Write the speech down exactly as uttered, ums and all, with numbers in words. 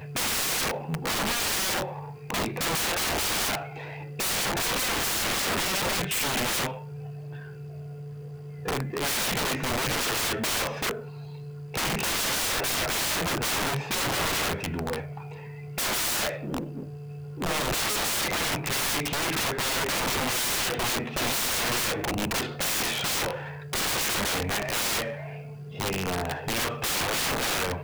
comunque spesso